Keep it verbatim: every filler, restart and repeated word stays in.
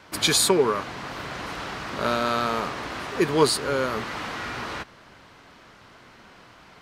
Chisora. Uh, it was uh,